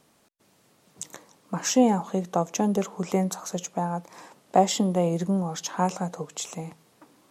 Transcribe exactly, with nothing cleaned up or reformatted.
Машин явахыг довжоон дээр хүлээн зогсож байгаад байшиндаа эргэн орж хаалгаа төгжлээ.